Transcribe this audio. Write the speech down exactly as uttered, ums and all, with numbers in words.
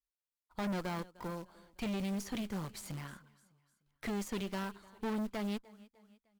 언어가 없고 들리는 소리도 없으나 그 소리가 온 땅에